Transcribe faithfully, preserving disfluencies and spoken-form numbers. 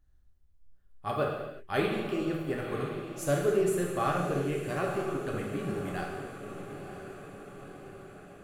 அவர் ITKF எனப்படும் சர்வதேச பாரம்பரிய கராத்தே கூட்டமைப்பை நிறுவினார்.